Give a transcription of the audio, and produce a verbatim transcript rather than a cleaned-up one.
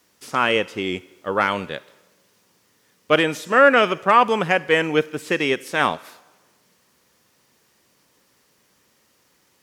society around it. But in Smyrna, the problem had been with the city itself.